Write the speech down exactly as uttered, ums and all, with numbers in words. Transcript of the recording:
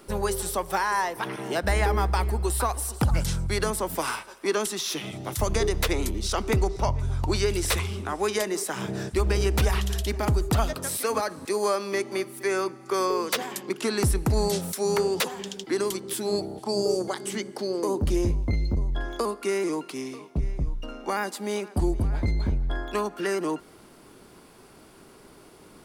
ways to survive. Yeah, baby, I'm a back, we go sauce. We don't suffer, we don't see shame. But forget the pain, champagne go pop. We ain't insane, now we ain't inside. Don't be a pia, nipa go talk. So I do what make me feel good. Me kill this boo fool. We know we too cool, watch we cool. Okay, okay, okay. Watch me cook. No play, no